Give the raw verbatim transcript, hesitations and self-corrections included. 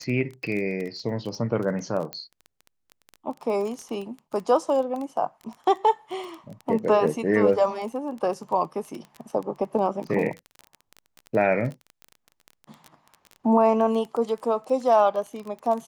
decir que somos bastante organizados. Ok, sí. Pues yo soy organizada. Okay, entonces, si tú digo, ya me dices, entonces supongo que sí. Es algo que tenemos en sí, común. Claro. Bueno, Nico, yo creo que ya ahora sí me cansé